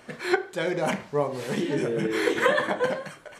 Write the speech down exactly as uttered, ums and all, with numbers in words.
Donut. Wrong, Louis.